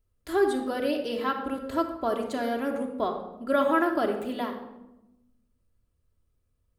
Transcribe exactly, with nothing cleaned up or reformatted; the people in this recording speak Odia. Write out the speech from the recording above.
ମଧ୍ୟଯୁଗରେ ଏହା ପୃଥକ୍ ପରିଚୟର ରୂପ ଗ୍ରହଣ କରିଥିଲା ।